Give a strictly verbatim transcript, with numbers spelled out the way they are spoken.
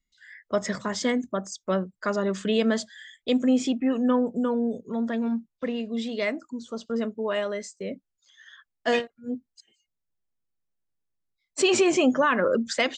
Pode ser relaxante, pode, pode causar euforia, mas em princípio não, não, não tem um perigo gigante, como se fosse, por exemplo, o L S D. Ah, sim, sim, sim, claro, percebes?